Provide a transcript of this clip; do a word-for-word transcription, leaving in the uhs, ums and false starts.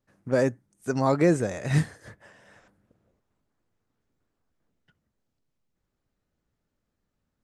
بقت معجزة يعني.